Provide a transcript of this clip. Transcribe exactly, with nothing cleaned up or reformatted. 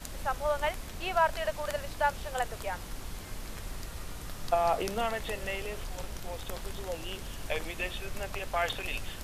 സംഭവങ്ങൾ. ഈ വാർത്തയുടെ കൂടുതൽ വിശദാംശങ്ങൾ എന്തൊക്കെയാണ്? ഇന്നാണ് ചെന്നൈയിലെ ഫോറിൻ പോസ്റ്റ് ഓഫീസ് വഴി വിദേശത്ത് നിന്നെത്തിയ പാഴ്സലിൽ